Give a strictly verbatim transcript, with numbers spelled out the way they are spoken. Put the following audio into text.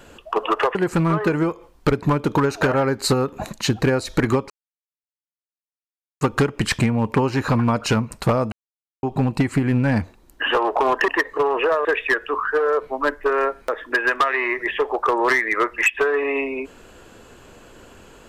подготовка. В едно интервю пред моята колежка Ралица, че трябва да си приготвя кърпички и му отложиха матча. Това е Локомотив или не? За Локомотив продължава същия дух. В момента сме вземали висококалорийни въглища и